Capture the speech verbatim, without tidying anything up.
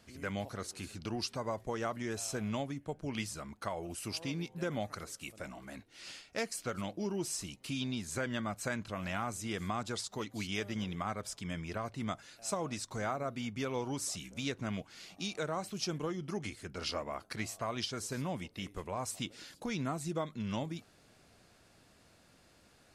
demokratskih društava pojavljuje se novi populizam kao u suštini demokratski fenomen. Eksterno u Rusiji, Kini, zemljama Centralne Azije, Mađarskoj, Ujedinjenim Arapskim Emiratima, Saudijskoj Arabiji, Bjelorusiji, Vijetnamu i rastućem broju drugih država kristališe se novi tip vlasti koji nazivam novi